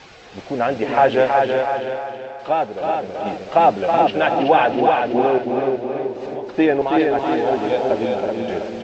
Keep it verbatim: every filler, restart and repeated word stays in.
بيكون عندي حاجة حاجة قادرة قابلة، مش نعطي وعد وعد وقتيا ومعين